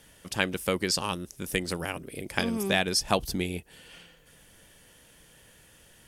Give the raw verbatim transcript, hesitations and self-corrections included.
time to focus on the things around me, and kind mm-hmm. of that has helped me